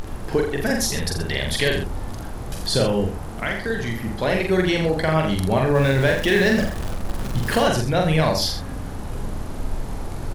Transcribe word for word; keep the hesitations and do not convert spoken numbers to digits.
put events into the damn schedule. So I encourage you, if you plan to go to Game Over Con, you want to run an event, get it in there. Because if nothing else,